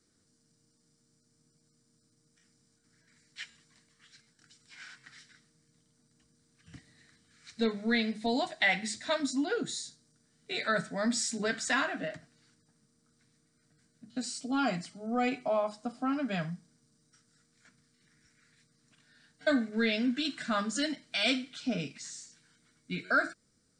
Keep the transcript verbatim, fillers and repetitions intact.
The ring full of eggs comes loose. The earthworm slips out of it. It just slides right off the front of him. The ring becomes an egg case. The earth